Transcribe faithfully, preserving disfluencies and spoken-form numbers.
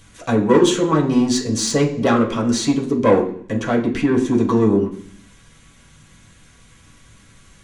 I rose from my knees and sank down upon the seat of the boat and tried to peer through the gloom.